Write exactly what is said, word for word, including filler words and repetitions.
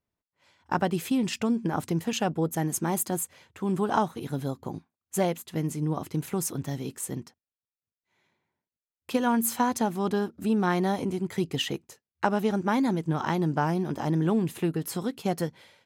Aber die vielen Stunden auf dem Fischerboot seines Meisters tun wohl auch ihre Wirkung, selbst wenn sie nur auf dem Fluss unterwegs sind. Killorns Vater wurde, wie meiner, in den Krieg geschickt, aber während meiner mit nur einem Bein und einem Lungenflügel zurückkehrte,